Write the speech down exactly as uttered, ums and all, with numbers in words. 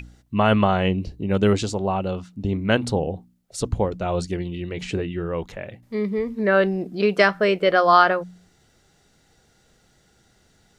my mind, you know, there was just a lot of the mental support that I was giving you to make sure that you're okay. Mm-hmm. No, you definitely did a lot of